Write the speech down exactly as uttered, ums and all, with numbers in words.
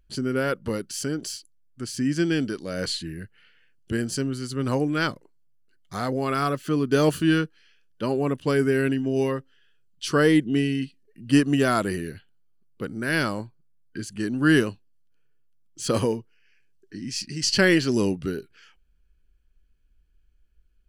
to that, but since the season ended last year, Ben Simmons has been holding out. I want out of Philadelphia. Don't want to play there anymore. Trade me. Get me out of here. But now it's getting real. So he's, he's changed a little bit.